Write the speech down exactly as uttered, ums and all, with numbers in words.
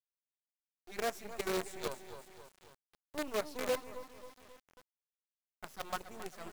y Racing que venció uno a cero a San Martín de San